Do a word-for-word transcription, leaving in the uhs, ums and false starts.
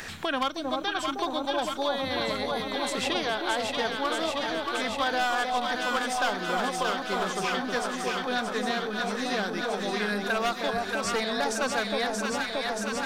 Bueno, Martín, contanos un poco cómo fue, cómo se llega a este acuerdo, que para contextualizarlo, ¿no? Para que los oyentes puedan tener una idea de cómo viene el trabajo, se enlaza también